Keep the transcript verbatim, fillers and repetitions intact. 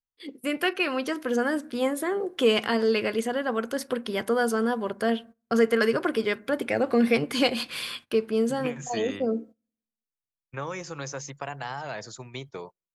Siento que muchas personas piensan que al legalizar el aborto es porque ya todas van a abortar. O sea, y te lo digo porque yo he platicado con gente que piensan Sí. eso. No, y eso no es así para nada, eso es un mito.